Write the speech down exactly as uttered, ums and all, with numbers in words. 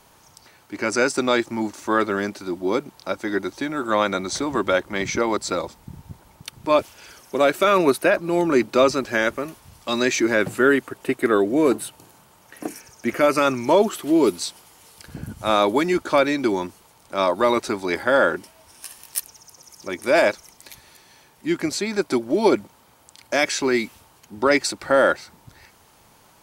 because as the knife moved further into the wood, I figured the thinner grind on the silverback may show itself. But what I found was that normally doesn't happen unless you have very particular woods, because on most woods, uh, when you cut into them uh, relatively hard, like that, you can see that the wood actually breaks apart.